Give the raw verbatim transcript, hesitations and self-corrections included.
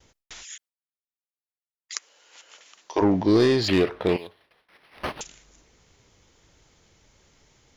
круглое зеркало